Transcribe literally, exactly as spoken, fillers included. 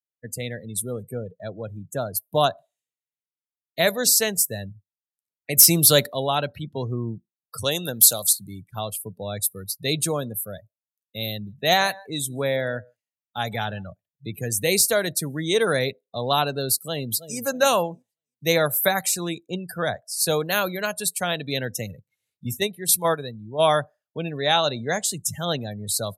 entertainer, and he's really good at what he does. But ever since then, it seems like a lot of people who claim themselves to be college football experts, they join the fray. And that is where I got annoyed, because they started to reiterate a lot of those claims, even though they are factually incorrect. So now you're not just trying to be entertaining. You think you're smarter than you are, when in reality, you're actually telling on yourself